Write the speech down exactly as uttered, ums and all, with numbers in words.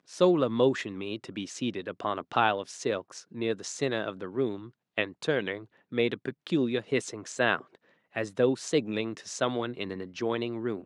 Sola motioned me to be seated upon a pile of silks near the center of the room, and turning, made a peculiar hissing sound, as though signaling to someone in an adjoining room.